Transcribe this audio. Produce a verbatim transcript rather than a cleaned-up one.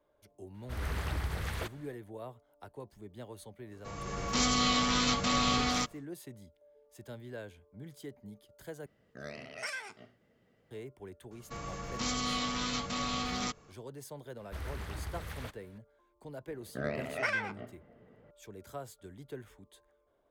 au monde. J'ai voulu aller voir à quoi pouvaient bien ressembler les alentours. C'était le Cédi. C'est un village multiethnique très agréé pour les touristes en pleine. Je redescendrai dans la grotte de Star Fontaine, qu'on appelle aussi le berceau de l'humanité. Sur les traces de Littlefoot,